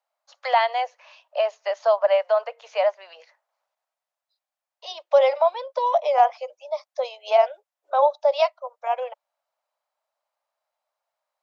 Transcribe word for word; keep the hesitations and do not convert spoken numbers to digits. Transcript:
planes este, sobre dónde quisieras vivir? Y por el momento en Argentina estoy bien. Me gustaría comprar una